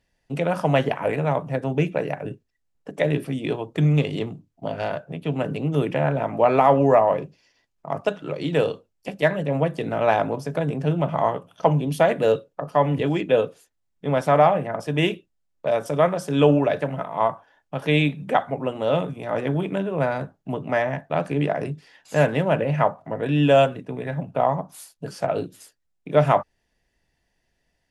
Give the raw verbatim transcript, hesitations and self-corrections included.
Cái đó không ai dạy cái đó đâu, theo tôi biết là vậy. Tất cả đều phải dựa vào kinh nghiệm, mà nói chung là những người đã làm qua lâu rồi họ tích lũy được. Chắc chắn là trong quá trình họ làm cũng sẽ có những thứ mà họ không kiểm soát được, họ không giải quyết được, nhưng mà sau đó thì họ sẽ biết, và sau đó nó sẽ lưu lại trong họ, và khi gặp một lần nữa thì họ giải quyết nó rất là mượt mà đó, kiểu vậy. Nên là nếu mà để học mà để lên thì tôi nghĩ là không có thực sự. Chỉ có học